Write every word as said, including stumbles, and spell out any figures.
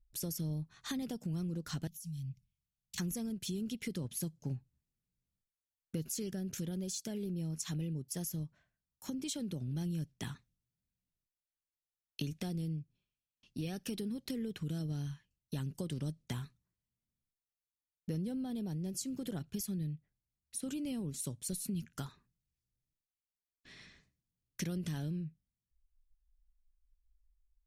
없어서 하네다 공항으로 가봤지만 당장은 비행기표도 없었고 며칠간 불안에 시달리며 잠을 못 자서 컨디션도 엉망이었다. 일단은 예약해둔 호텔로 돌아와 양껏 울었다. 몇 년 만에 만난 친구들 앞에서는 소리내어 울 수 없었으니까. 그런 다음